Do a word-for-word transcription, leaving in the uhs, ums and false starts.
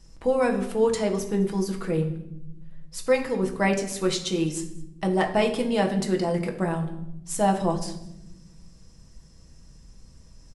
Pour over four tablespoonfuls of cream. Sprinkle with grated Swiss cheese and let bake in the oven to a delicate brown. Serve hot.